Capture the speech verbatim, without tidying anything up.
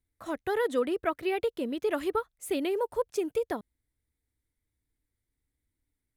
ଖଟର ଯୋଡ଼େଇ ପ୍ରକ୍ରିୟାଟି କେମିତି ରହିବ, ସେ ନେଇ ମୁଁ ଖୁବ୍ ଚିନ୍ତିତ।